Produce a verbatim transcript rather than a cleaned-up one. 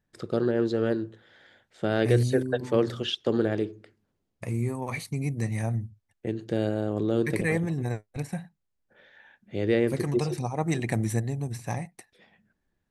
افتكرنا أيام زمان، فجت سيرتك ايوه. فقلت أخش أطمن عليك. ايوه وحشني جدا يا عم. أنت، والله وأنت فاكر ايام كمان. المدرسة؟ هي دي أيام فاكر تتنسي؟ المدرس العربي اللي كان بيذنبنا بالساعات؟